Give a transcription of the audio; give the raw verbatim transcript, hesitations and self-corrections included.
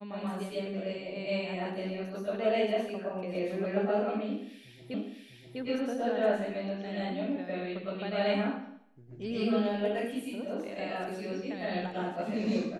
mamá siempre eh, ha tenido esto sobre ellas y como que eso me lo pasó a mí. Y, y justo yo hace menos de un año me fui a vivir con mi pareja y uno de los requisitos era sí o sí tener planta.